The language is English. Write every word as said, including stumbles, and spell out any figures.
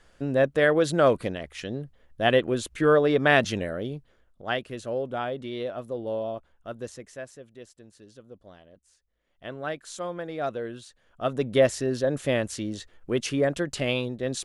that there was no connection, that it was purely imaginary, like his old idea of the law of the successive distances of the planets, and like so many others of the guesses and fancies which he entertained in